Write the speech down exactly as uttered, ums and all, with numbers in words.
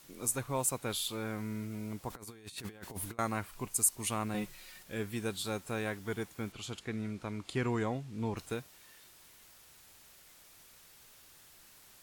Zdechłe osa też ym, pokazuje siebie jako w glanach, w kurtce skórzanej. Yy, widać, że te jakby rytmy troszeczkę nim tam kierują, nurty.